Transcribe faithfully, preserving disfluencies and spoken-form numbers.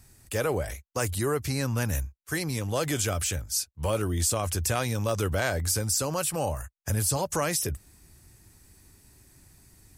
Getaway, like European linen, premium luggage options, buttery soft Italian leather bags, and so much more. And it's all priced at